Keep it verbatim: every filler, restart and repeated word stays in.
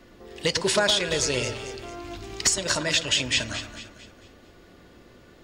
לתקופה של איזה עשרים וחמש שלושים שנה.